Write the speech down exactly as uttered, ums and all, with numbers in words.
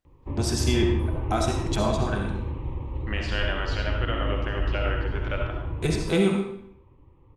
No sé si has escuchado sobre él. Me suena, me suena, pero no lo tengo claro de qué se trata. Es, es